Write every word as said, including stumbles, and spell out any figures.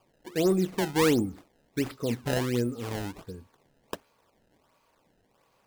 only for those his companion answered.